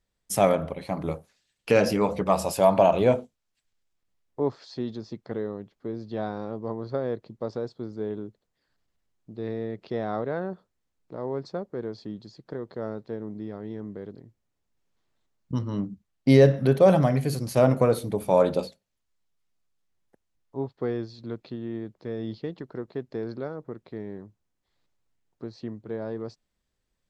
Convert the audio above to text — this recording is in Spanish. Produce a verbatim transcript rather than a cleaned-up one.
Seven, por ejemplo. ¿Qué decís vos? ¿Qué pasa? ¿Se van para arriba? Uf, sí, yo sí creo. Pues ya vamos a ver qué pasa después del, de que abra la bolsa, pero sí, yo sí creo que van a tener un día bien verde. Ujú. Y de, de todas las Magnificent Seven, ¿cuáles son tus favoritas? Uf, pues lo que te dije, yo creo que Tesla, porque pues siempre hay bastante.